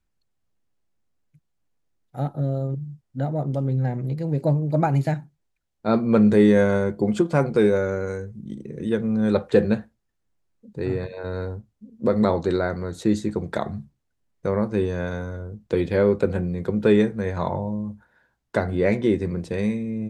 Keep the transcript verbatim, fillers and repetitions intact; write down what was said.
Đó, ờ, đó bọn bọn mình làm những cái việc, còn còn bạn thì sao? À, mình thì ờ, cũng xuất thân từ ờ, dân lập trình á, thì À, ờ, ban đầu thì làm xê xê cộng cộng, sau đó thì ờ, tùy theo tình hình công ty á, thì họ cần dự án gì thì mình sẽ